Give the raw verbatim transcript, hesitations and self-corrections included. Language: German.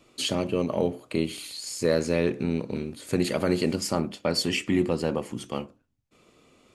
Stadion auch gehe ich sehr selten und finde ich einfach nicht interessant. Weißt du, ich spiele lieber selber Fußball.